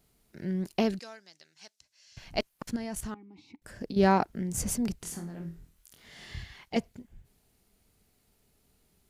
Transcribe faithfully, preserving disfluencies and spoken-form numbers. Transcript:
ev görmedim. Hep etrafına ya sarmaşık ya sesim gitti sanırım. Et,